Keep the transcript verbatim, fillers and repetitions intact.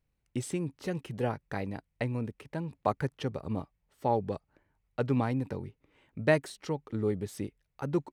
ꯏꯁꯤꯡ ꯆꯪꯈꯤꯗ꯭ꯔꯥ ꯀꯥꯏꯅ ꯑꯩꯉꯣꯟꯗ ꯈꯤꯇꯪ ꯄꯥꯈꯠꯆꯕ ꯑꯃ ꯐꯥꯎꯕ ꯑꯗꯨꯃꯥꯏꯅ ꯇꯧꯏ ꯕꯦꯛ ꯁ꯭ꯇ꯭ꯔꯣꯛ ꯂꯣꯏꯕꯁꯤ ꯑꯗꯨꯛ